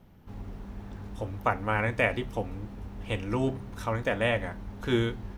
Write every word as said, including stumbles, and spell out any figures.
ผมปั่นมาตั้งแต่ที่ผมเห็นรูปเขาตั้งแต่แรกอ่ะคือ